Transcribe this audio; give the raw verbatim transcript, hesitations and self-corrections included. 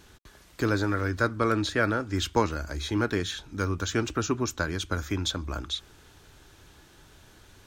que la Generalitat Valenciana disposa, així mateix, de dotacions pressupostàries per a fins semblants.